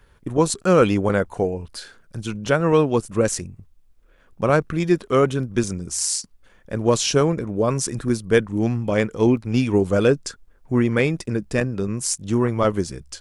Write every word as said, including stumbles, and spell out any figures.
It was early when I called, and the general was dressing. But I pleaded urgent business, and was shown at once into his bedroom by an old negro valet, who remained in attendance during my visit.